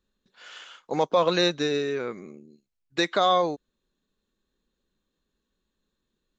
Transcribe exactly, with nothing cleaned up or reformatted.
On m'a parlé des, euh, des cas où